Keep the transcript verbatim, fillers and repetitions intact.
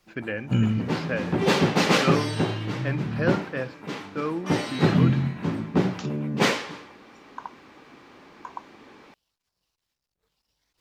Fernandes had go and felt as though he could.